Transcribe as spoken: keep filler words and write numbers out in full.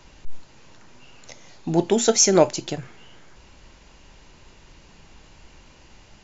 бутусов синоптики